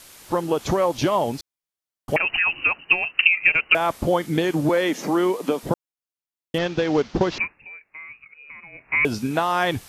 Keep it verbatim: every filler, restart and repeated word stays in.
from Latrell Jones. Half point midway through the first, and they would push as nine.